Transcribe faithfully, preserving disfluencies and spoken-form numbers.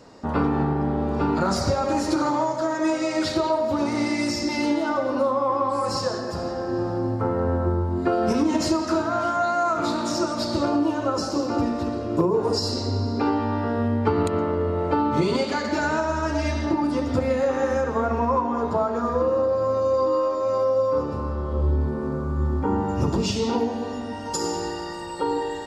Распятый строками, что ввысь меня уносят, и мне все кажется, что не наступит осень, и никогда не будет прерван мой полет. Но почему?